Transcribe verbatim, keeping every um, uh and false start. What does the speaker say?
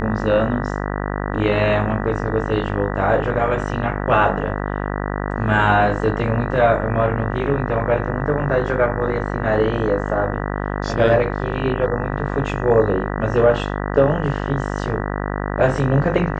uns anos, e é uma coisa que eu gostaria de voltar. Eu jogava assim na quadra, mas eu tenho muita, eu moro no Rio, então agora eu tenho muita vontade de jogar vôlei assim na areia, sabe? Sim. A galera aqui joga muito futevôlei, mas eu acho tão difícil, assim, nunca tentei,